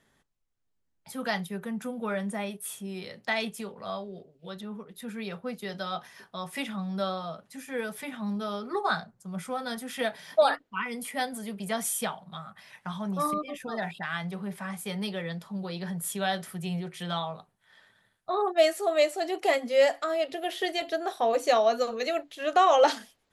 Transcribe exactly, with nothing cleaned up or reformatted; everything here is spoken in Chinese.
就感觉跟中国人在一起待久了，我我就会就是也会觉得，呃，非常的就是非常的乱。怎么说呢？就是因为对，华人圈子就比较小嘛，然后你随便说点啥，你就会发现那个人通过一个很奇怪的途径就知道了。哦，没错没错，就感觉，哎呀，这个世界真的好小啊，怎么就知道了？